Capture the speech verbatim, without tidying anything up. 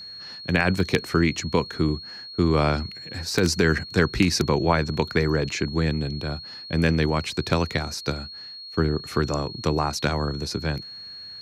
an advocate for each book who who uh, says their their piece about why the book they read should win, and uh, and then they watch the telecast uh, for for the the last hour of this event.